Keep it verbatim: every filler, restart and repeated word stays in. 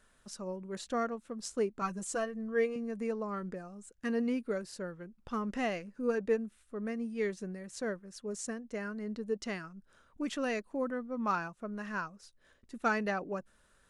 household were startled from sleep by the sudden ringing of the alarm bells, and a Negro servant, Pompey, who had been for many years in their service, was sent down into the town, which lay a quarter of a mile from the house, to find out what